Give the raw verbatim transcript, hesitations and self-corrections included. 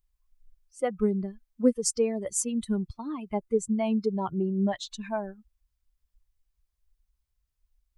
said Brenda, with a stare that seemed to imply that this name did not mean much to her.